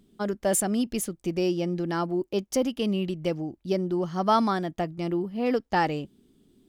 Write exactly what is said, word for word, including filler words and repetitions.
ಮಾರುತ ಸಮೀಪಿಸುತ್ತಿದೆ ಎಂದು ನಾವು ಎಚ್ಚರಿಕೆ ನೀಡಿದ್ದೆವು ಎಂದು ಹವಾಮಾನ ತಜ್ಞರು ಹೇಳುತ್ತಾರೆ.